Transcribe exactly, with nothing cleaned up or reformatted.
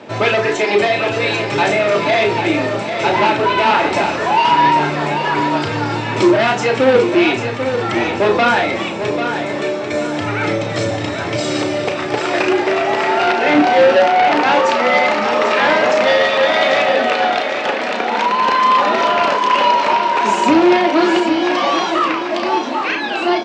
Quello che c'è di bello qui a Neurocamping, a Capo di Gaeta. Grazie a tutti. Goodbye. Thank you. Grazie. Grazie.